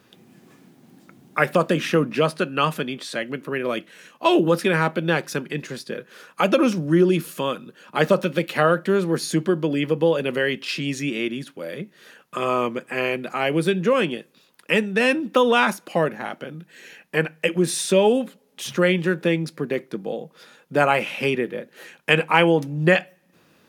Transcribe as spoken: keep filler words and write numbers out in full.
I thought they showed just enough in each segment for me to like, oh, what's going to happen next? I'm interested. I thought it was really fun. I thought that the characters were super believable in a very cheesy eighties way. Um, and I was enjoying it. And then the last part happened. And it was so Stranger Things predictable that I hated it. And I will ne-